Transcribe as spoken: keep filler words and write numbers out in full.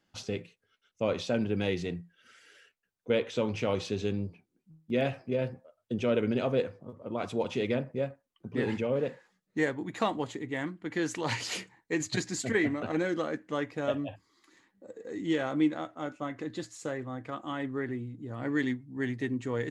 fantastic. Thought it sounded amazing. Great song choices, and yeah, yeah, enjoyed every minute of it. I'd like to watch it again. Yeah, completely yeah. enjoyed it. Yeah, but we can't watch it again because like it's just a stream. I know, like, like, um, yeah. I mean, I, I'd like just to say, like, I, I really, yeah, I really, really did enjoy it.